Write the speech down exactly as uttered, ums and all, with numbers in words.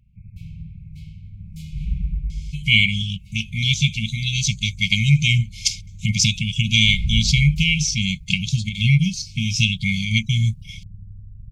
Pero no se trabaja nada separadamente. Empecé a trabajar de call centers, eh, trabajos bilingües, eso es lo que me dedico.